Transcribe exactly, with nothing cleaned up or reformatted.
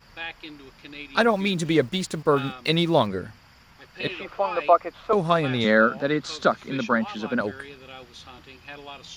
back into a Canadian I don't mean to be a beast of burden um, any longer. She flung the bucket so high in the air that it stuck in the branches of an oak.